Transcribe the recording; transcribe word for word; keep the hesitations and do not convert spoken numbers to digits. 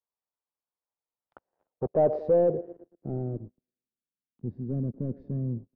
With that said, um, this is N F X saying,